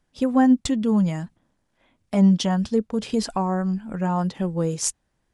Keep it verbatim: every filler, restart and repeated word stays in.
He went to Dunya and gently put his arm around her waist.